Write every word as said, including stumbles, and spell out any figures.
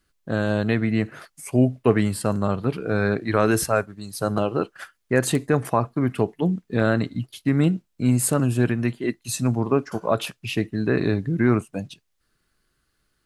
e, ne bileyim soğuk da bir insanlardır, e, irade sahibi bir insanlardır. Gerçekten farklı bir toplum. Yani iklimin insan üzerindeki etkisini burada çok açık bir şekilde e, görüyoruz bence.